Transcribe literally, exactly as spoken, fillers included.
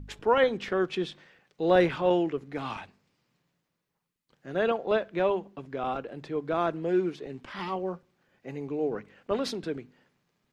Praying churches lay hold of God. And they don't let go of God until God moves in power and in glory. Now listen to me.